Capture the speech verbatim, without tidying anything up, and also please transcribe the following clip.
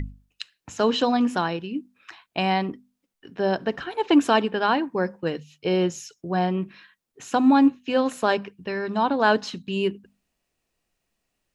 social anxiety. And the, the kind of anxiety that I work with is when someone feels like they're not allowed to be